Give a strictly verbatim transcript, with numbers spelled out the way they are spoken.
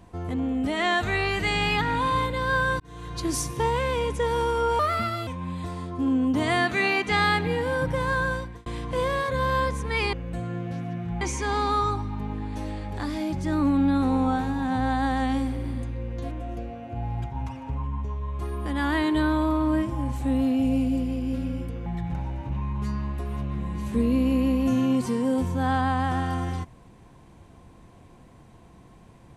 And everything I know just fades away. And every time you go, it hurts me so. I don't know why, but I know we're free, free to fly.